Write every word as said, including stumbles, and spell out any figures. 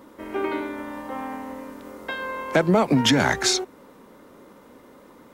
At Mountain Jack's,